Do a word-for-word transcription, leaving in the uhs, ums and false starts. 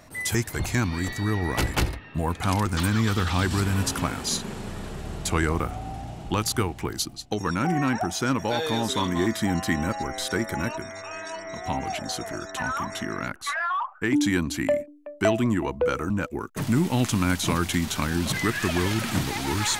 Take the Camry Thrill Ride. More power than any other hybrid in its class. Toyota. Let's go places. Over ninety-nine percent of all calls on the A T and T network stay connected. Apologies if you're talking to your ex. A T and T. Building you a better network. New Ultimax R T tires grip the road in the worst